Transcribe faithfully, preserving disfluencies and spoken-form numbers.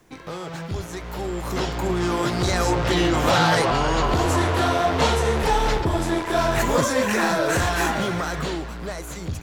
Muzyku chrupuju nie ubywaj. Muzyka, muzyka, muzyka, muzyka. Nie magu, nice.